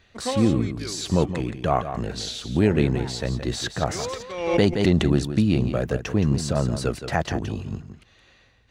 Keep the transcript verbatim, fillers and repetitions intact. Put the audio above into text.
Soothes smoky darkness, weariness, and disgust, baked into his being by the twin sons of Tatooine.